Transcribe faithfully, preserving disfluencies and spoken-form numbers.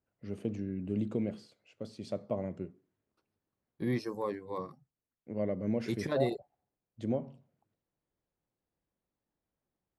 Je fais du, de l'e-commerce. Je sais pas si ça te parle un peu. Oui, je vois, je vois. Voilà, ben moi je Et fais tu as ça. des, Dis-moi.